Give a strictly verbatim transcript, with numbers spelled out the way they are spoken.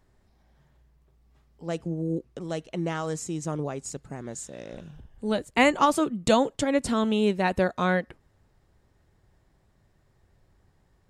like w- like analyses on white supremacy. Let's and also don't try to tell me that there aren't